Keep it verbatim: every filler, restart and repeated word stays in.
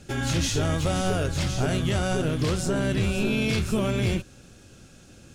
چه شود اگر گذری کنی